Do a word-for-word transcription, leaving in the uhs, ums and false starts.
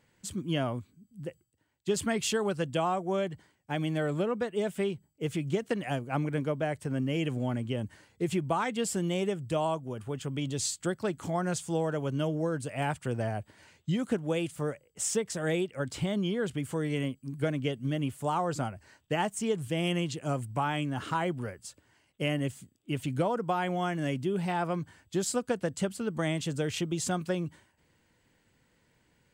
You know, th- just make sure with a dogwood, I mean, they're a little bit iffy. If you get the, I'm going to go back to the native one again. If you buy just the native dogwood, which will be just strictly Cornus Florida with no words after that, you could wait for six or eight or ten years before you're going to get many flowers on it. That's the advantage of buying the hybrids. And if if you go to buy one and they do have them, just look at the tips of the branches. There should be something